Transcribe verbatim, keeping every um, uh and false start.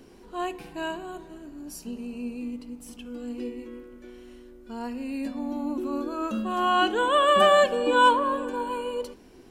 I carelessly did stray, I overheard a young maid